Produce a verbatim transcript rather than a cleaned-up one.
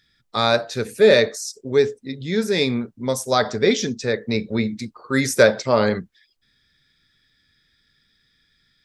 uh, to fix. With using muscle activation technique, we decrease that time